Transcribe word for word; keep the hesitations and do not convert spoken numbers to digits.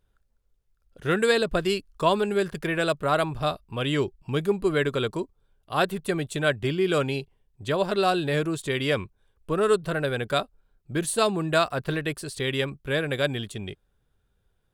రెండువేల పది కామన్వెల్త్ క్రీడల ప్రారంభ మరియు ముగింపు వేడుకలకు ఆతిథ్యమిచ్చిన ఢిల్లీలోని జవహర్లాల్ నెహ్రూ స్టేడియం పునరుద్ధరణ వెనుక బిర్సా ముండా అథ్లెటిక్స్ స్టేడియం ప్రేరణగా నిలిచింది.